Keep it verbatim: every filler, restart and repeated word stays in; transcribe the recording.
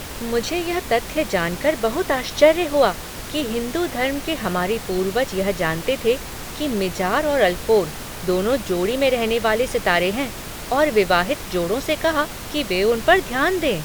मुझे यह तथ्य जानकर बहुत आश्चर्य हुआ कि हिंदू धर्म के हमारे पूर्वज यह जानते थे कि मिजार और अल्फोर दोनों जोड़ी में रहने वाले सितारे हैं और विवाहित जोड़ों से कहा कि वे उन पर ध्यान दें।